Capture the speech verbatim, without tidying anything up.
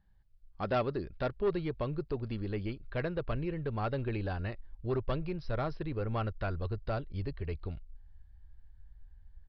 அதாவது தற்போதைய பங்குத் தொகுதி விலையை கடந்த பன்னிரண்டு மாதங்களிலான ஒரு பங்கின் சராசரி வருமானத்தால் வகுத்தால் இது கிடைக்கும்.